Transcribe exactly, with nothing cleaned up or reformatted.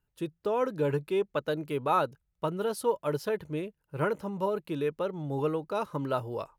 चित्तौड़गढ़ के पतन के बाद पंद्रह सौ अड़सठ में रणथंभौर किले पर मुगलों का हमला हुआ।